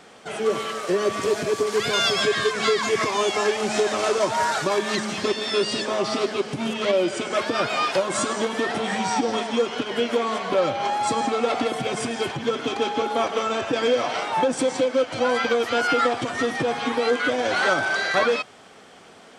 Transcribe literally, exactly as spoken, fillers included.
Et un très très bon départ, c'est prévu par Marius Maradon. Marius qui domine ses manches depuis euh, ce matin. En seconde position, Elliott Weygand semble là bien placé, le pilote de Colmar dans l'intérieur, mais se fait reprendre maintenant par cette plaque numéro quinze. Avec